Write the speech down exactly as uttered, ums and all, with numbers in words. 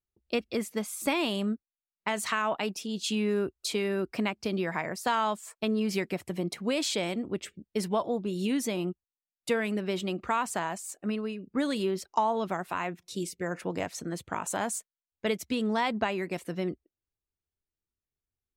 it is the same as how I teach you to connect into your higher self and use your gift of intuition, which is what we'll be using during the visioning process. I mean, we really use all of our five key spiritual gifts in this process, but it's being led by your gift of in-